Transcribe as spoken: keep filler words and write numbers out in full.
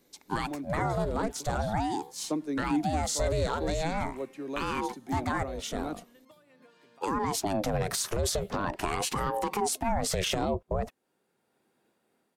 Like Marilyn Lightstone reads, something Idea City on the air, what you're and The Garden Show. You're listening to an exclusive podcast of The Conspiracy Show with